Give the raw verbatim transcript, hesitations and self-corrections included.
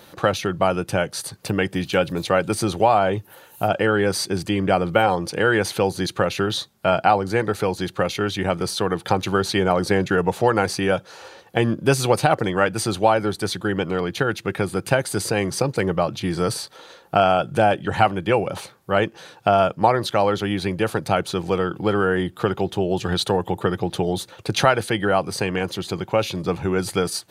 pressured by the text to make these judgments, right? This is why uh, Arius is deemed out of bounds. Arius feels these pressures. Uh, Alexander feels these pressures. You have this sort of controversy in Alexandria before Nicaea. And this is what's happening, right? This is why there's disagreement in the early church, because the text is saying something about Jesus uh, that you're having to deal with, right? Uh, modern scholars are using different types of liter literary critical tools or historical critical tools to try to figure out the same answers to the questions of who is this